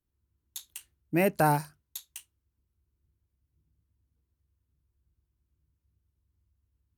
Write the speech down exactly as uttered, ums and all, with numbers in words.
Meta.